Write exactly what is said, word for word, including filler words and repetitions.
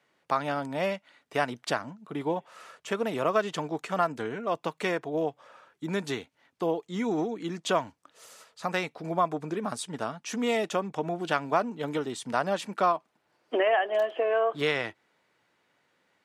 방향에 대한 입장, 그리고 최근에 여러 가지 전국 현안들 어떻게 보고 있는지, 또 이후 일정 상당히 궁금한 부분들이 많습니다. 추미애 전 법무부 장관 연결돼 있습니다. 안녕하십니까? 네, 안녕하세요. 예.